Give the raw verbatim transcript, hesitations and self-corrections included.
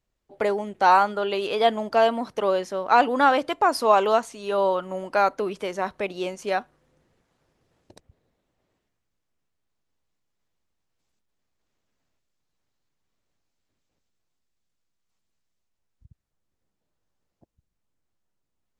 preguntándole y ella nunca demostró eso. ¿Alguna vez te pasó algo así o nunca tuviste esa experiencia?